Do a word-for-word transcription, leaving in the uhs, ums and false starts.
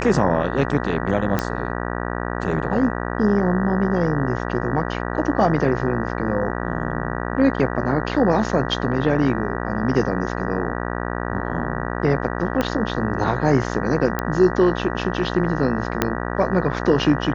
ケイさんは野球って見られます？テレビとか。最近あんま見ないんですけど、まあ結果とかは見たりするんですけど、プロ野球やっぱな、今日も朝ちょっとメジャーリーグあの見てたんですけど、いややっぱどうしてもちょっと長いっすよね。なんかずっと集中して見てたんですけど、なんかふと集中